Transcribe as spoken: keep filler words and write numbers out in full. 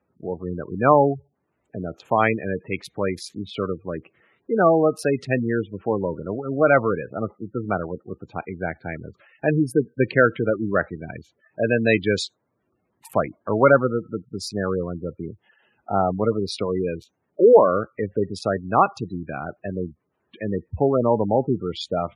Wolverine that we know, and that's fine, and it takes place sort of like, you know, let's say ten years before Logan, or whatever it is. I don't, it doesn't matter what, what the t- exact time is. And he's the, the character that we recognize. And then they just fight, or whatever the, the, the scenario ends up being, um, whatever the story is. Or if they decide not to do that, and they and they pull in all the multiverse stuff,